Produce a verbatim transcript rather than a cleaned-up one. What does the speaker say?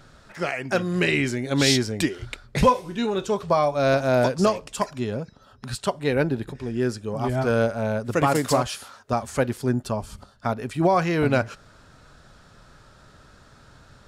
That amazing, amazing. Stick. But we do want to talk about uh, uh, not sake. Top Gear, because Top Gear ended a couple of years ago yeah. after uh, the Freddie bad Flintoff. crash that Freddie Flintoff had. If you are hearing a